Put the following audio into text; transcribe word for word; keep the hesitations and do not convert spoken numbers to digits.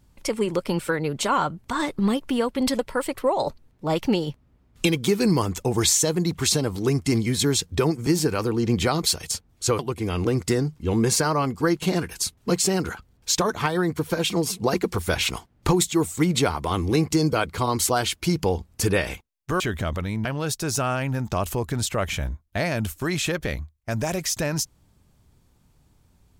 Actively looking for a new job, but might be open to the perfect role, like me. In a given month, over seventy percent of LinkedIn users don't visit other leading job sites. So looking on LinkedIn, you'll miss out on great candidates, like Sandra. Start hiring professionals like a professional. Post your free job on linkedin.com slash people today. Berkshire Company, timeless design and thoughtful construction, and free shipping. And that extends